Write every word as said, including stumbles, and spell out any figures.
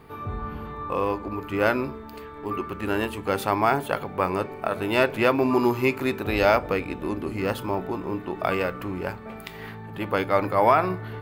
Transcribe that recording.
e, kemudian untuk betinanya juga sama, cakep banget. Artinya dia memenuhi kriteria baik itu untuk hias maupun untuk ayadu ya. Jadi baik kawan-kawan,